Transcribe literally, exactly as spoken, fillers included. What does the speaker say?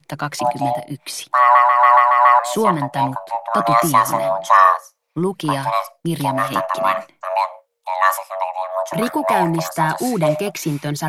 kaksituhattakaksikymmentäyksi. Suomentanut Tatu Tiainen. Lukija Mirjami Heikkinen. Riku käynnistää uuden keksintönsä